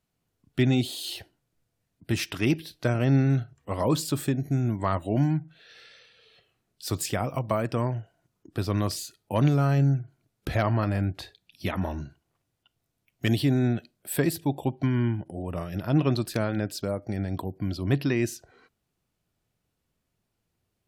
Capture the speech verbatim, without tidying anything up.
bin ich bestrebt darin, herauszufinden, warum Sozialarbeiter besonders online permanent jammern. Wenn ich in Facebook-Gruppen oder in anderen sozialen Netzwerken in den Gruppen so mitlese,